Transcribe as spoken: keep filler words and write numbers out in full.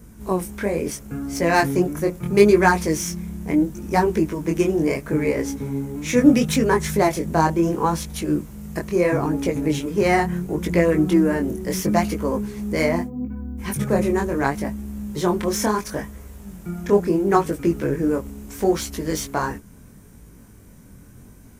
of praise. So I think that many writers and young people beginning their careers shouldn't be too much flattered by being asked to appear on television here or to go and do um, a sabbatical there. I have to quote another writer, Jean-Paul Sartre, talking not of people who are forced to this by